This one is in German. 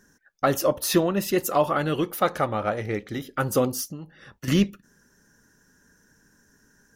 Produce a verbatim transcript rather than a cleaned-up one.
Als Option ist jetzt auch eine Rückfahrkamera erhältlich, ansonsten blieb